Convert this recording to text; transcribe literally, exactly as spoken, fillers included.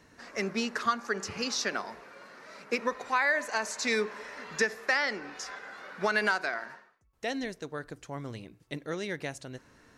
and be confrontational. It requires us to defend one another. Then there's the work of tourmaline, an earlier guest on the